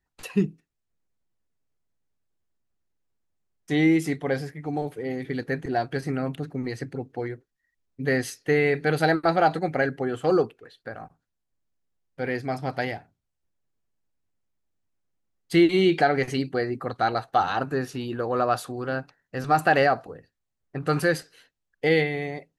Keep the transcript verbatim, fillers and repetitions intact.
Sí, sí, por eso es que como eh, filete de tilapia, si no, pues comiese puro pollo. De este, pero sale más barato comprar el pollo solo, pues, pero, pero es más batalla. Sí, claro que sí, pues, y cortar las partes y luego la basura. Es más tarea, pues. Entonces, eh,